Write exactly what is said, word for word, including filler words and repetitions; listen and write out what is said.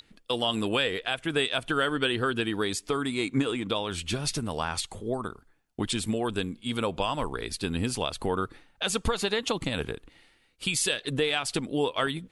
along the way. After they, after everybody heard that he raised thirty-eight million dollars just in the last quarter, which is more than even Obama raised in his last quarter as a presidential candidate. He said, they asked him, well, are you